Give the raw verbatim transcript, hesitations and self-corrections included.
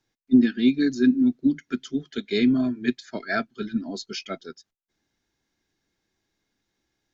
In der Regel sind nur gut betuchte Gamer mit V R-Brillen ausgestattet.